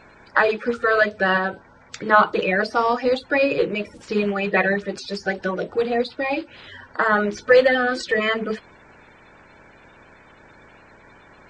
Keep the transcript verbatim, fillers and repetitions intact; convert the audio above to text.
I prefer like the, not the aerosol hairspray. It makes it stain way better if it's just like the liquid hairspray. Um, spray that on a strand before